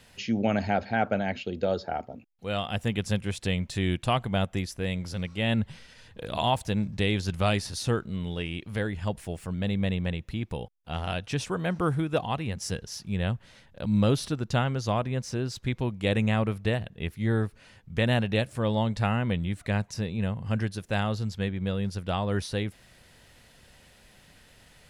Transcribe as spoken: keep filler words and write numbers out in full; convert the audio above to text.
you want to have happen actually does happen. Well, I think it's interesting to talk about these things. And again, often Dave's advice is certainly very helpful for many, many, many people. Uh, just remember who the audience is, you know. Most of the time his audience is people getting out of debt. If you've been out of debt for a long time and you've got, you know, hundreds of thousands, maybe millions of dollars saved,